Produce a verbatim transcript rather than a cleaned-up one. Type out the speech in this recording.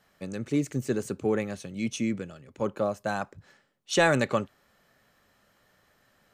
And then please consider supporting us on YouTube and on your podcast app, sharing the content.